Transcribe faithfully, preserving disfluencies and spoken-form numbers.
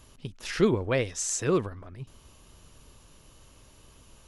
He threw away his silver money.